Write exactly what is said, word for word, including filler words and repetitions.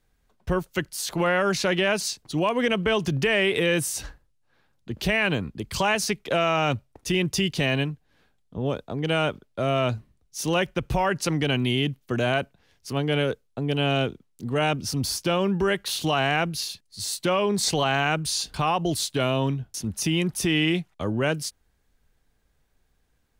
perfect squares, I guess. So what we're gonna build today is the cannon, the classic uh, T N T cannon. I'm gonna uh, select the parts I'm gonna need for that. So I'm gonna I'm gonna grab some stone brick slabs, stone slabs, cobblestone, some T N T, a red.